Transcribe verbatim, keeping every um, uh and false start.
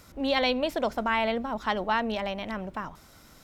มีอะไรไม่สะดวกสบายอะไรหรือเปล่าคะหรือว่ามีอะไรแนะนำหรือเปล่า